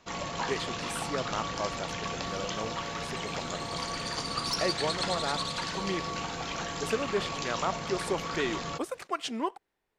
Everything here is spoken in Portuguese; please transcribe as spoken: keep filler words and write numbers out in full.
deixa de se amar por causa das coisas dela, não se comportar com ela. É igual namorar comigo. Você não deixa de me amar porque eu sou feio. Você continua